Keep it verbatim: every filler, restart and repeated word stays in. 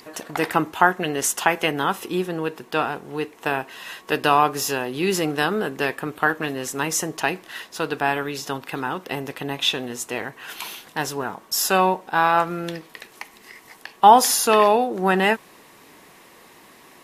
The compartment is tight enough, even with the do with the, the dogs uh, using them. The compartment is nice and tight, so the batteries don't come out, and the connection is there as well. So um, also, whenever